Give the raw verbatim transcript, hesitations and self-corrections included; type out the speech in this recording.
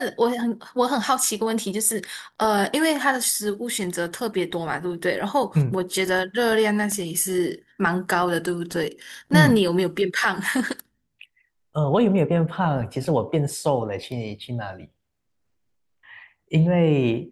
呃我很我很好奇一个问题，就是呃，因为它的食物选择特别多嘛，对不对？然后嗯我觉得热量那些也是蛮高的，对不对？那嗯，你有没有变胖？呃，我有没有变胖？其实我变瘦了，去去哪里？因为